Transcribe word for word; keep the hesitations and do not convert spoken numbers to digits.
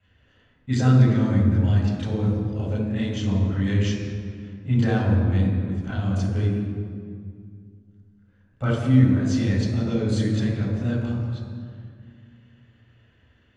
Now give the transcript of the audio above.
is undergoing the mighty toil of an age-long creation, endowing men with power to be. But few as yet are those who take up their part.